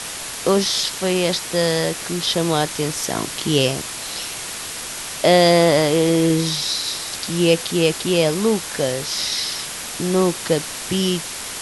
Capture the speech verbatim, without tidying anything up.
hoje foi esta que me chamou a atenção, que é uh, que é que é que é Lucas no capítulo